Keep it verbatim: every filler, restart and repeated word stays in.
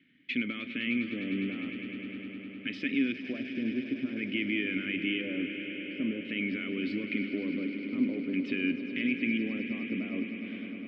about things, and uh, I sent you this question just to kind of give you an idea of some of the things I was looking for, but I'm open to anything you want to talk about.